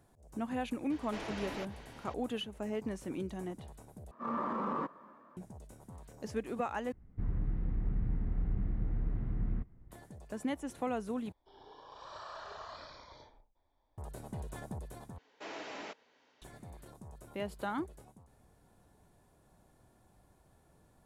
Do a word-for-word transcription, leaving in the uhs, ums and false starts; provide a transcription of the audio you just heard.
Noch herrschen unkontrollierte, chaotische Verhältnisse im Internet. Es wird über alle... Das Netz ist voller Soli... Wer ist da?